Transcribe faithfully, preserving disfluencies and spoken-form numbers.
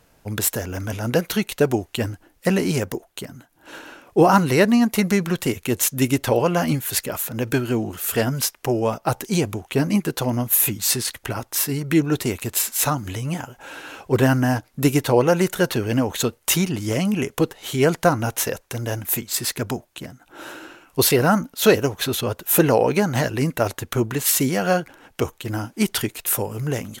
och beställer mellan den tryckta boken eller e-boken. Och anledningen till bibliotekets digitala införskaffande beror främst på att e-boken inte tar någon fysisk plats i bibliotekets samlingar. Och den digitala litteraturen är också tillgänglig på ett helt annat sätt än den fysiska boken. Och sedan så är det också så att förlagen heller inte alltid publicerar böckerna i tryckt form längre.